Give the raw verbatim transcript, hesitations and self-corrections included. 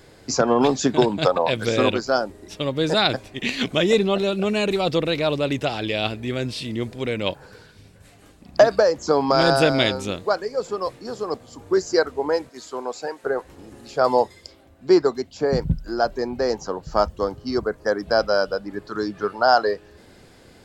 non si contano, sono pesanti. Sono pesanti. Ma ieri non, non è arrivato il regalo dall'Italia di Mancini, oppure no? Eh beh, insomma, mezza e mezza. Guarda, io sono, io sono su questi argomenti sono sempre, diciamo, vedo che c'è la tendenza, l'ho fatto anch'io per carità da, da direttore di giornale,